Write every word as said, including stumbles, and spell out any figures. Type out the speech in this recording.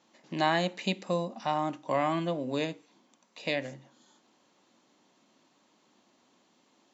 Nine people on the ground were killed.